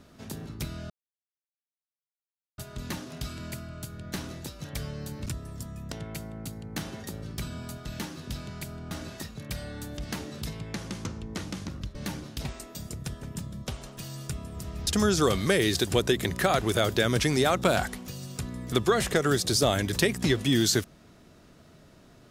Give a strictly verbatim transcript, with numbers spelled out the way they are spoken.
Customers are amazed at what they can cut without damaging the Outback. The brush cutter is designed to take the abuse of